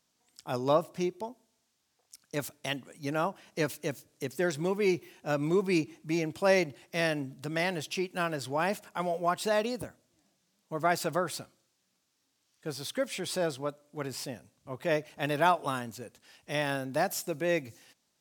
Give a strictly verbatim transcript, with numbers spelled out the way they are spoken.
I love people. If and you know, if if if there's movie a movie being played and the man is cheating on his wife, I won't watch that either, or vice versa, because the Scripture says what what is sin, okay, and it outlines it, and that's the big